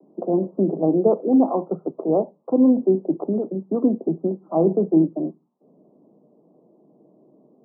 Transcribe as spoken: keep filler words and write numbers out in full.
begrenzten Gelände ohne Autoverkehr können sich die Kinder und Jugendlichen frei bewegen.